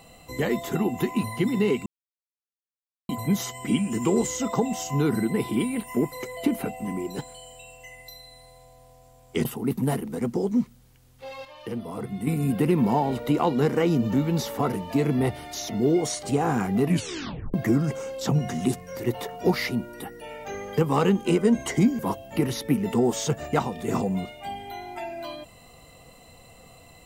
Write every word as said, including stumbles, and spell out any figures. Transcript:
Jeg trodde ikke min egen liten spilledåse kom snurrende helt bort til føttene mine. Jeg så litt nærmere på den. Den var nydelig malt i alle regnbuens farger med små stjerner og gull som glitret og skinte. Det var en eventyrvakker spilledåse jeg hadde i hånden.